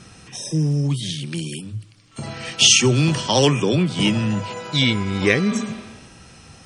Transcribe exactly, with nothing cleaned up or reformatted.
呼已鸣，熊咆龙吟，引言。